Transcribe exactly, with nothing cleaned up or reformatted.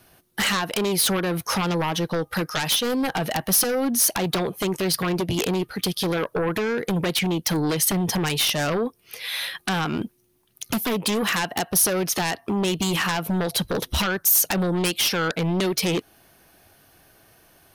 have any sort of chronological progression of episodes. I don't think there's going to be any particular order in which you need to listen to my show. Um, if I do have episodes that maybe have multiple parts, I will make sure and notate